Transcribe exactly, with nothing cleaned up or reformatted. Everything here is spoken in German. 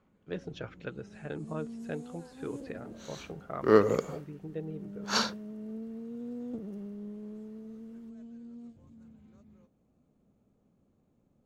Wissenschaftler des Helmholtz-Zentrums für Ozeanforschung haben äh. vorwiegende Nebenwirkungen.